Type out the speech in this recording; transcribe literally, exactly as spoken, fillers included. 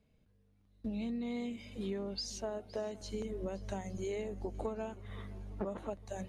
mwene yosadaki batangiye gukora bafatanije